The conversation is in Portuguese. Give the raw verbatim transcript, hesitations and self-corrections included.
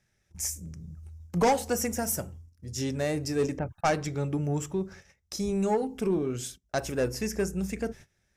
Gosto da sensação de, né, de ele estar fadigando o músculo, que em outras atividades físicas não fica